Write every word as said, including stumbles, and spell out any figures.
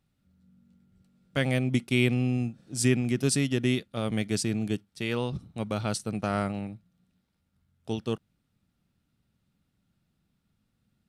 pengen bikin zine gitu sih, jadi uh, magazine kecil ngebahas tentang kultur.